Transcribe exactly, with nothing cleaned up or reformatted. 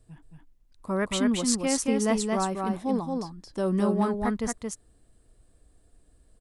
Corruption was scarcely less rife in Holland, though no one practiced